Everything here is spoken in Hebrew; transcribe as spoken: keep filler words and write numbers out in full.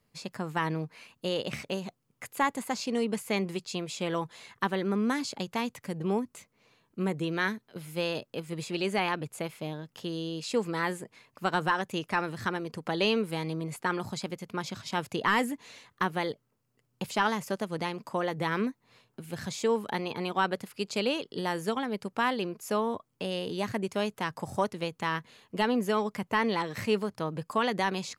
שקבענו, קצת עשה שינוי בסנדוויצ'ים שלו, אבל ממש הייתה התקדמות מדהימה, ו, ובשבילי זה היה בית ספר, כי שוב, מאז כבר עברתי כמה וכמה מטופלים, ואני מן הסתם לא חושבת את מה שחשבתי אז, אבל אפשר לעשות עבודה עם כל אדם, וחשוב, אני, אני רואה בתפקיד שלי, לעזור למטופל למצוא אה, יחד איתו את הכוחות, ואת ה, גם אם זה אור קטן, להרחיב אותו. בכל אדם יש